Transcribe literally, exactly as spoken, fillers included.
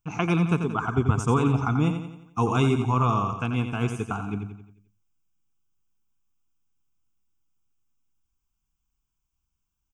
الحاجه اللي انت تبقى حاببها، سواء المحاماه او اي مهاره تانية انت عايز تتعلمها.